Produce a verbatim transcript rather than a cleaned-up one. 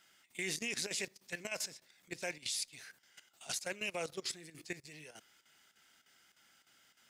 Из них, значит, тринадцать металлических, остальные воздушные винты деревянные.